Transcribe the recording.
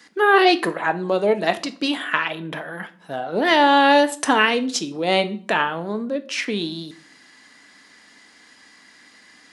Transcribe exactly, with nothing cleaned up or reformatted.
My grandmother left it behind her the last time she went down the tree.